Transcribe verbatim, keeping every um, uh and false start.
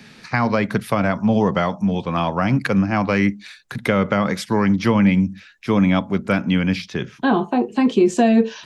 how they could find out more about More Than Our Rank and how they could go about exploring joining joining up with that new initiative. Oh, thank, thank you. So